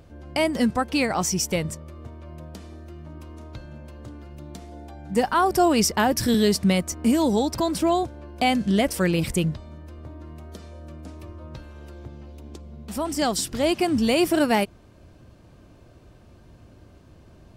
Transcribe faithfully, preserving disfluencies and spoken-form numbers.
en een parkeerassistent. De auto is uitgerust met Hill Hold Control en L E D-verlichting. Vanzelfsprekend leveren wij